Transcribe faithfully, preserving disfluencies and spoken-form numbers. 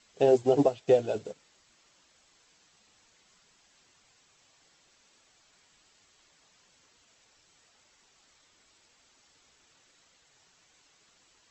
En azından başka yerlerde.